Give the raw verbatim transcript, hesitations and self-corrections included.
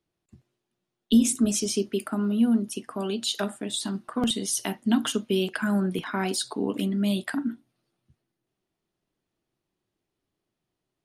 East Mississippi Community College offers some courses at Noxubee County High School in Macon.